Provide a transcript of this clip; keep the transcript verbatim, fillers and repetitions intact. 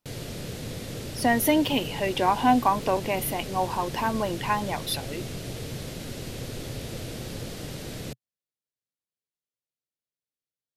上星期去咗香港島嘅石澳後灘泳灘游水。